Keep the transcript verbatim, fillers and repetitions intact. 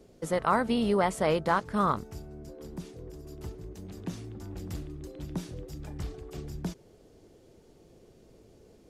Visit R V U S A dot com.